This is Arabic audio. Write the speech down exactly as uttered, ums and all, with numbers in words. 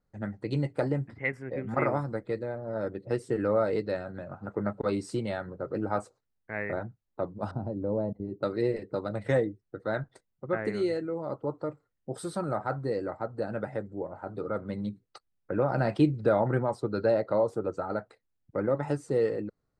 احنا محتاجين نتكلم بتحس إن في مرة مصيبة. واحدة كده. بتحس اللي هو ايه ده يا عم، احنا كنا كويسين يا عم، طب ايه اللي حصل؟ أيوه. فاهم؟ طب اللي هو يعني طب ايه، طب انا خايف. فاهم؟ أيوه. فببتدي اللي هو اتوتر، وخصوصا لو حد لو حد انا بحبه او حد قريب مني. فاللي هو انا اكيد عمري ما اقصد اضايقك او اقصد ازعلك. فاللي هو بحس